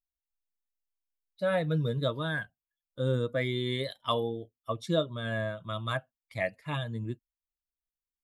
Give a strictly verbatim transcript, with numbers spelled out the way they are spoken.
ใช่มันเหมือนกับว่าเออไปเอาเอาเชือกมามามัดแขนข้างหนึ่งหรือ